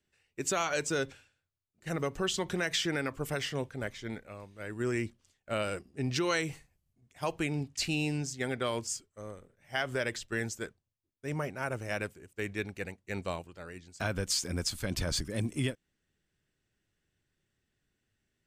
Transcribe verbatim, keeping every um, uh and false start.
It's a, it's a kind of a personal connection and a professional connection. Um, I really uh, enjoy helping teens, young adults uh, have that experience that they might not have had if, if they didn't get involved with our agency. Uh, that's and that's a fantastic. And yeah.